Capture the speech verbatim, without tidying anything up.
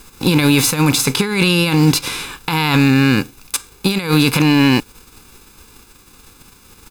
you know, you have so much security, and, um, you know, you can